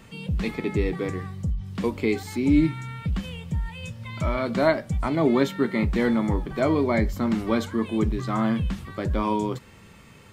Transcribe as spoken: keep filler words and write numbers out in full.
they could have did better. O K C, uh, that I know Westbrook ain't there no more, but that was like something Westbrook would design with like the whole